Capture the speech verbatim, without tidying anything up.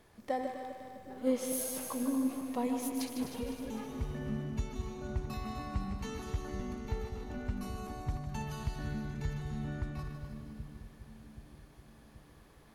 Tal es como un país chiquitito.